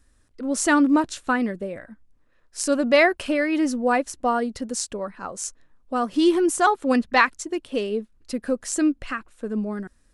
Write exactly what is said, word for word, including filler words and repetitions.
It will sound much finer there." So the bear carried his wife's body to the storehouse, while he himself went back to the cave to cook some pap for the mourner.